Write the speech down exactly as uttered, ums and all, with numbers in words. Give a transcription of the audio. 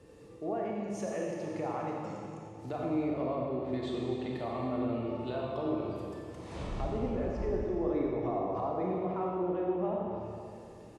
وإن سألتك عن الدين دعني أراه في سلوكك عملا لا قولا. هذه الأسئلة وغيرها وهذه المحاور وغيرها